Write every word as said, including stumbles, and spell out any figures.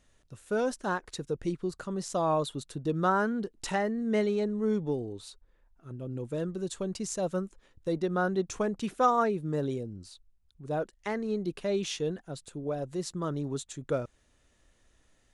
The first act of the People's Commissars was to demand ten million rubles, and on November the twenty-seventh they demanded twenty-five millions, without any indication as to where this money was to go.